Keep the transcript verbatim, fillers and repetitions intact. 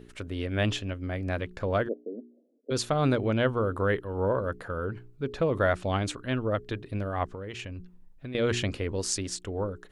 After the invention of magnetic telegraphy, it was found that whenever a great aurora occurred, the telegraph lines were interrupted in their operation and the ocean cables ceased to work.